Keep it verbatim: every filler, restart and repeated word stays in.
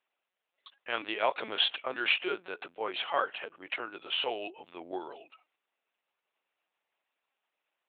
and the alchemist understood that the boy's heart had returned to the soul of the world.